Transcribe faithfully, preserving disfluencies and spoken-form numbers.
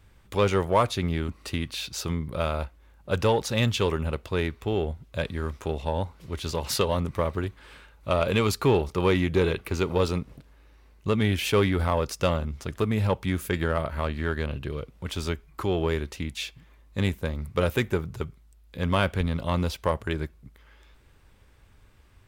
pleasure of watching you teach some uh, adults and children how to play pool at your pool hall, which is also on the property. Uh, and it was cool the way you did it, because it wasn't, let me show you how it's done. It's like, let me help you figure out how you're going to do it, which is a cool way to teach anything. But I think the, the in my opinion, on this property, the